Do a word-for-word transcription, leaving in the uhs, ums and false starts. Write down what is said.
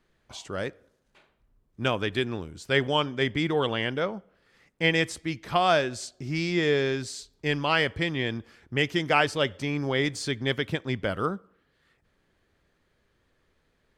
right? No, they didn't lose. They won. They beat Orlando. And it's because he is, in my opinion, making guys like Dean Wade significantly better.